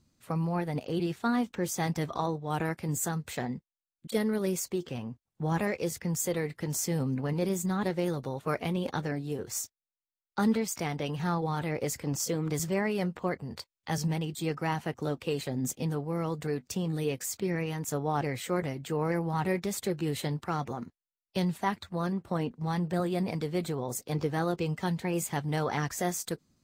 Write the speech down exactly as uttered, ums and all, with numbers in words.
for more than eighty-five percent of all water consumption. Generally speaking, water is considered consumed when it is not available for any other use. Understanding how water is consumed is very important, as many geographic locations in the world routinely experience a water shortage or a water distribution problem. In fact, one point one billion individuals in developing countries have no access to